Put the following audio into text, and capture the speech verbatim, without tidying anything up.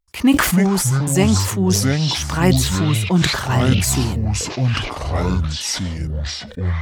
Knickfuß, Senkfuß, Spreizfuß und Krallenzehen.